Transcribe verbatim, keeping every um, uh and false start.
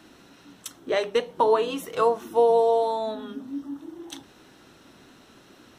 E aí depois eu vou